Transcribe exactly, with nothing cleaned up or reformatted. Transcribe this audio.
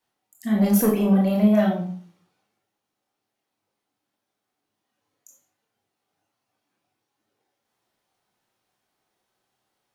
อ่านหนังสือพิมพ์วันนี้หรือยัง